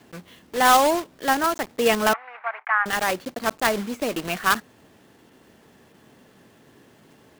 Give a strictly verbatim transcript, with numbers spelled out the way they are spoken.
แล้วแล้วนอกจากเตียงแล้วมีบริการอะไรที่ประทับใจเป็นพิเศษอีกไหมคะ